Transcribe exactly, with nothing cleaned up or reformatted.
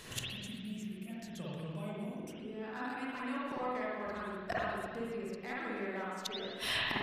easy to get to Dublin by road. Yeah, I mean, I know Cork Airport was the busiest every year last year.